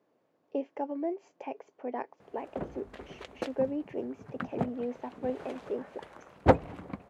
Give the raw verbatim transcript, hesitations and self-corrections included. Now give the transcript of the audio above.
If governments tax products like sugary drinks, they can reduce suffering and save lives.